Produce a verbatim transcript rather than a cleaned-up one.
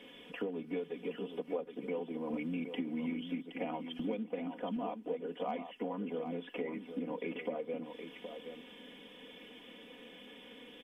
It's really good. That gives us the flexibility when we need to. We use these accounts when things come up, whether it's ice storms or in this case, you know, H five N.